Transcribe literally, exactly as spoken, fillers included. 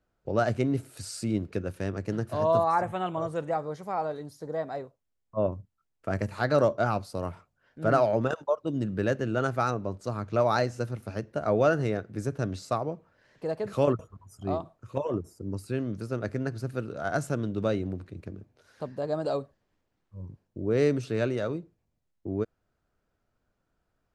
والله اكني في الصين كده، فاهم؟ اكنك في حته في اه عارف الصين. انا المناظر دي، بشوفها على الانستجرام، ايوه. اه. فكانت حاجه رائعه بصراحه. فلا، امم. عمان برضو من البلاد اللي انا فعلا بنصحك لو عايز تسافر في حته. اولا هي فيزتها مش صعبه كده كده. خالص. المصريين اه. خالص المصريين فيزا اكنك مسافر، اسهل من دبي ممكن كمان. طب ده جامد قوي. اه. ومش غاليه قوي.